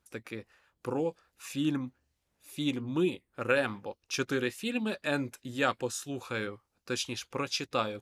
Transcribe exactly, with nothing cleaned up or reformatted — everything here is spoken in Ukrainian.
таки про фільм, фільми Рембо. Чотири фільми, and я послухаю, точніше прочитаю